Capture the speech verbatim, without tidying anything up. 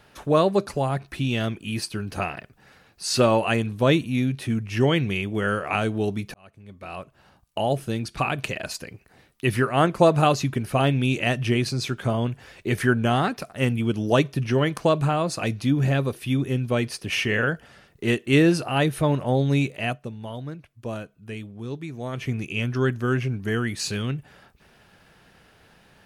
twelve o'clock p.m. Eastern Time. So I invite you to join me where I will be talking about all things podcasting. If you're on Clubhouse, you can find me at Jason Sircone. If you're not, and you would like to join Clubhouse, I do have a few invites to share. It is iPhone only at the moment, but they will be launching the Android version very soon.